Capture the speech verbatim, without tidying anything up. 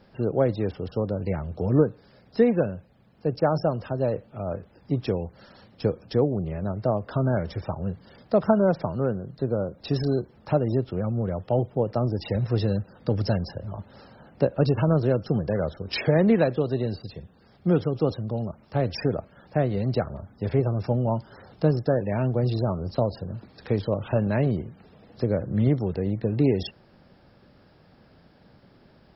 是外界所说的两国论。这个再加上他在呃一九九九五年呢、啊、到康奈尔去访问，到康奈尔访问，这个其实他的一些主要幕僚，包括当时钱复先生都不赞成啊。对，而且他那时候要驻美代表处，全力来做这件事情，没有说做成功了，他也去了，他也演讲了，也非常的风光，但是在两岸关系上呢，造成了可以说很难以这个弥补的一个裂隙。